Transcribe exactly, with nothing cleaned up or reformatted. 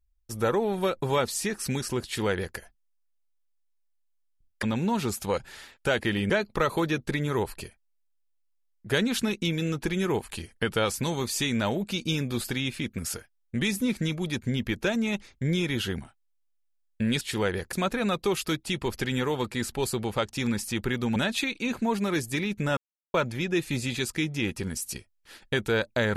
здорового во всех смыслах человека. На множество так или иначе проходят тренировки. Конечно, именно тренировки – это основа всей науки и индустрии фитнеса. Без них не будет ни питания, ни режима. Ни человек. Несмотря на то, что типов тренировок и способов активности придуманы иначе, их можно разделить на подвиды физической деятельности. Это аэробика,